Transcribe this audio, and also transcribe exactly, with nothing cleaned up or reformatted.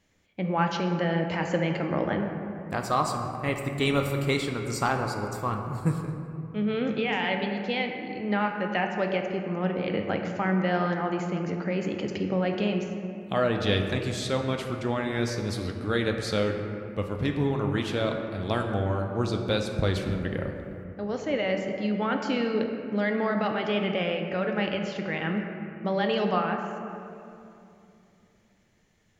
and watching the passive income roll in. That's awesome. Hey, it's the gamification of the side hustle. It's fun. mm-hmm. Yeah, I mean, you can't knock that that's what gets people motivated. Like Farmville and all these things are crazy because people like games. Alrighty, Jay, thank you so much for joining us, and this was a great episode. But for people who want to reach out and learn more, where's the best place for them to go? I will say this, if you want to learn more about my day-to-day, go to my Instagram, Millennial Boss.